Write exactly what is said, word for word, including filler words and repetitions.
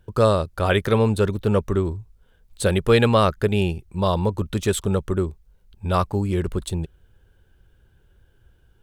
ఒక కార్యక్రమం జరుగుతున్నప్పుడు చనిపోయిన మా అక్కని మా అమ్మ గుర్తు చేసుకున్నప్పుడు నాకు ఏడుపొచ్చింది.